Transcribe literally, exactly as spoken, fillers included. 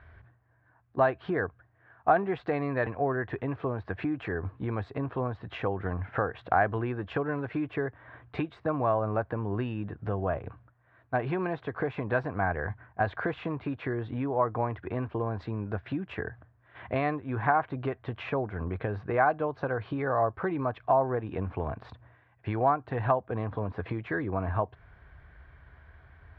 Like here, understanding that in order to influence the future, you must influence the children first. I believe the children of the future, teach them well and let them lead the way. Now, humanist or Christian doesn't matter. As Christian teachers, you are going to be influencing the future. And you have to get to children because the adults that are here are pretty much already influenced. If you want to help and influence the future, you want to help